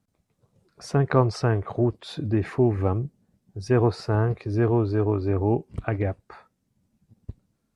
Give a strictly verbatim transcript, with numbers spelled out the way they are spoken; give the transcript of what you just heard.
cinquante-cinq route des Faux Vins, zéro cinq, zéro zéro zéro à Gap